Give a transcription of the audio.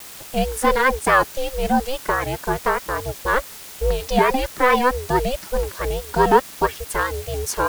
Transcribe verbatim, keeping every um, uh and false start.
एकजना जाति विरोधी कार्यकर्ताका रूपमा मिडियाले प्राय दलित हुन् भने गलत पहिचान दिन्छ।